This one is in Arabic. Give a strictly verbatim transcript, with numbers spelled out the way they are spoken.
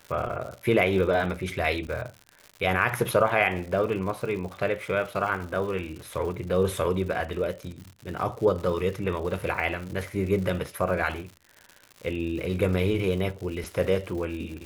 ففي لعيبة بقى مفيش لعيبة. يعني عكس بصراحة، يعني الدوري المصري مختلف شوية بصراحة عن الدوري السعودي. الدوري السعودي بقى دلوقتي من أقوى الدوريات اللي موجودة في العالم، ناس كتير جدا بتتفرج عليه. ال- الجماهير هناك والاستادات وال...